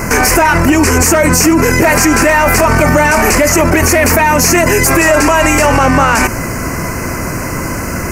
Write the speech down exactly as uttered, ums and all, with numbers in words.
Stop you, search you, pat you down, fuck around. Guess your bitch ain't found shit, still money on my mind.